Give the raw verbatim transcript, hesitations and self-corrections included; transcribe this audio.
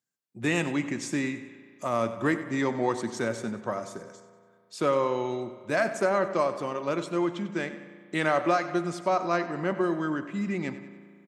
then we could see a great deal more success in the process. So that's our thoughts on it. Let us know what you think. In our Black Business Spotlight, remember, we're repeating and